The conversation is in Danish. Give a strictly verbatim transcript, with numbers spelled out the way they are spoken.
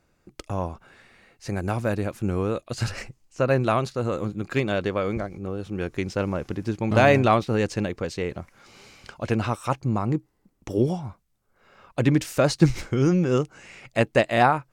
og tænker, nå, hvad er det her for noget? Og så, så er der en lounge, der hedder, nu griner jeg, det var jo ikke engang noget, som jeg griner særlig meget på det tidspunkt, okay. Der er en lounge, der hedder, jeg tænder ikke på asiater. Og den har ret mange brugere. Og det er mit første møde med, at der er